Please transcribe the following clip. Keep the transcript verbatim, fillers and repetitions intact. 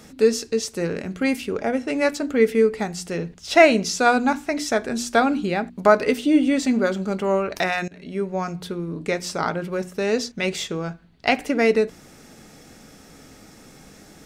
This is still in preview. Everything that's in preview can still change, so nothing's set in stone here. But if you're using version control and you want to get started with this, make sure activate it.